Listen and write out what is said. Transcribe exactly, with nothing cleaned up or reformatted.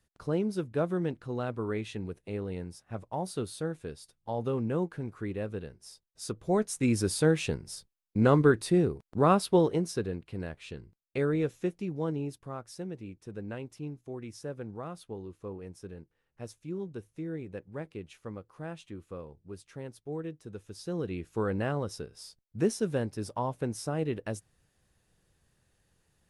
Claims of government collaboration with aliens have also surfaced, although no concrete evidence supports these assertions. Number two. Roswell Incident Connection. Area fifty-one E's proximity to the nineteen forty-seven Roswell U F O incident has fueled the theory that wreckage from a crashed U F O was transported to the facility for analysis. This event is often cited as